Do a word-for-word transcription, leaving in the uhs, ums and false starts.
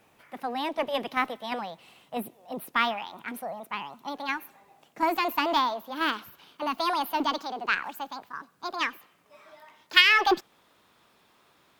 The philanthropy of the Cathy family is inspiring, absolutely inspiring. Anything else? Closed on Sundays, yes. And the family is so dedicated to that. We're so thankful. Anything else? Cow, good.